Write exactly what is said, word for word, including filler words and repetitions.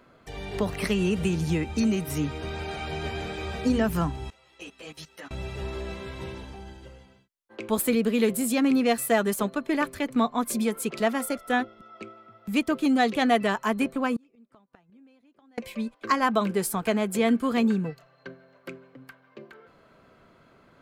pour créer des lieux inédits, innovants et invitants. Pour célébrer le dixième anniversaire de son populaire traitement antibiotique Lavaceptin, Vitoquinol Canada a déployé une campagne numérique en appui à la Banque de sang canadienne pour animaux.